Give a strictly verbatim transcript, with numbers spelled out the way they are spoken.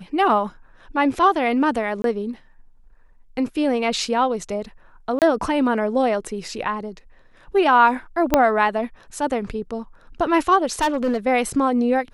No, my father and mother are living." And feeling, as she always did, a little claim on her loyalty, she added, "We are, or were rather, Southern people, but my father settled in a very small New York